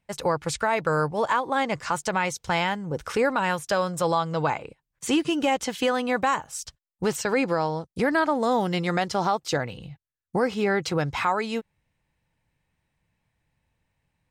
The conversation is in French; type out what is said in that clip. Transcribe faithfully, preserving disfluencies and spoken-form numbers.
or prescriber will outline a customized plan with clear milestones along the way, so you can get to feeling your best. With Cerebral, you're not alone in your mental health journey. We're here to empower you